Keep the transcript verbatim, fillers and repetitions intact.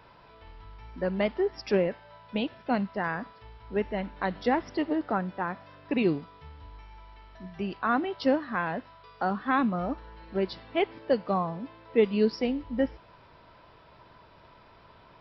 The metal strip makes contact with an adjustable contact screw. The armature has a hammer which hits the gong, producing the